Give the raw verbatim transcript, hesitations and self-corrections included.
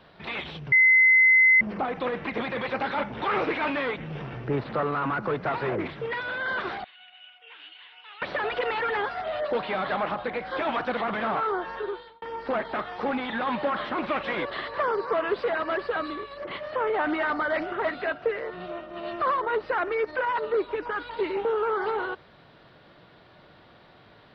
তাই তোর এই পৃথিবীতে বেঁচে থাকার কোনো অধিকার নেই। পিস্তল নামা কইতাছে না, স্বামীকে মেরো না। ওকে আজ আমার হাত থেকে কেউ বাঁচাতে পারবে না। ও একটা খুনি, লম্পট, সন্ত্রাসী। তারপরও সে আমার স্বামী, তাই আমি আমার এক ভাইয়ের কাছে আমার স্বামী প্রাণ ভিক্ষে চাচ্ছি।